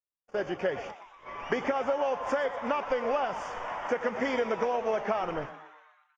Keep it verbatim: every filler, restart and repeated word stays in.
education, because it will take nothing less to compete in the global economy.